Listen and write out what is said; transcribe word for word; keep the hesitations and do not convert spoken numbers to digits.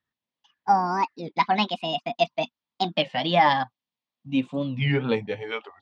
o la forma en que se este, este, empezaría a difundir la inteligencia artificial.